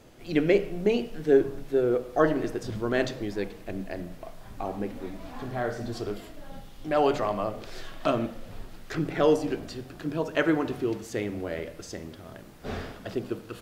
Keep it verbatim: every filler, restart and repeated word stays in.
you know, may, may, the, the argument is that sort of romantic music, and, and I'll make the comparison to sort of melodrama, um, compels you to, to compels everyone to feel the same way at the same time. I think the, the